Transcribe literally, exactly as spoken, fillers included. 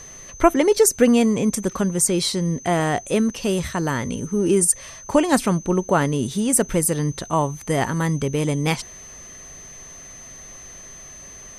Prof, let me just bring in into the conversation uh, M K Kgalani, who is calling us from Polokwane. He is a president of the AmaNdebele National